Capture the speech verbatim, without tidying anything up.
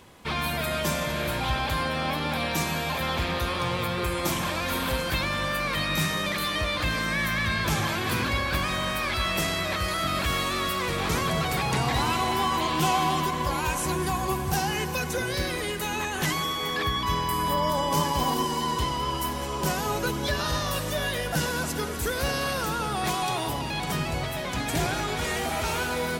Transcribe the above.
Tell me how